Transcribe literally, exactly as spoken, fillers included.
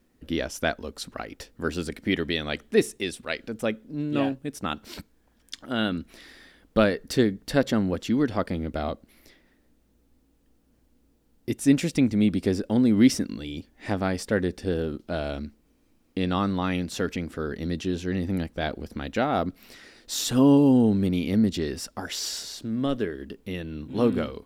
yes, that looks right, versus a computer being like, this is right. It's like, no, yeah. it's not. Um, but to touch on what you were talking about, it's interesting to me because only recently have I started to, um, in online searching for images or anything like that with my job, so many images are smothered in logo.